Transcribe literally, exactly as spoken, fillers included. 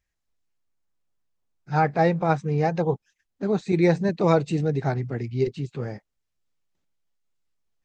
हाँ time pass नहीं है, देखो देखो सीरियसनेस तो हर चीज में दिखानी पड़ेगी, ये चीज तो है।